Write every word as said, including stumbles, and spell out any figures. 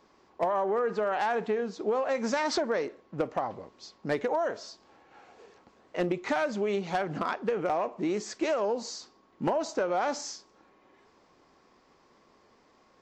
or our words or our attitudes will exacerbate the problems, make it worse. And because we have not developed these skills, most of us,